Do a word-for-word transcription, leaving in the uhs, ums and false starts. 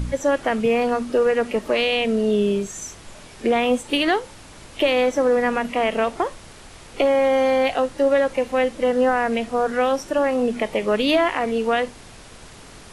Eso también obtuve lo que fue mis Blind Estilo, que es sobre una marca de ropa. Eh, obtuve lo que fue el premio a mejor rostro en mi categoría, al igual